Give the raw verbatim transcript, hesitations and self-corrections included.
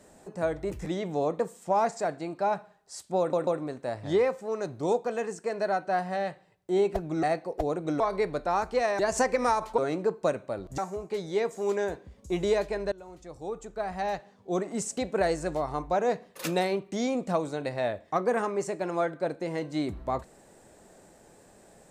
Thirty three volt fast charging का support मिलता है। ये फोन दो कलर्स के अंदर आता है, एक ब्लैक और ग्लो। आगे बता के आया जैसा कि मैं आपको पर्पल हूं कि ये फोन इंडिया के अंदर लॉन्च हो चुका है और इसकी प्राइस वहां पर नाइनटीन थाउजेंड है। अगर हम इसे कन्वर्ट करते हैं जी